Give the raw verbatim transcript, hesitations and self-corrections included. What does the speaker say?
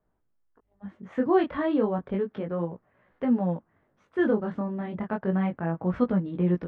すごい太陽は照るけど、でも湿度がそんなに高くないから、こう外に入れると